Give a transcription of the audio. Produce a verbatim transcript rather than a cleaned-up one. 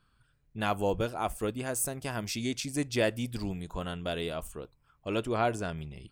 نوابغ افرادی هستن که همیشه یه چیز جدید رو میکنن برای افراد، حالا تو هر زمینه‌ای.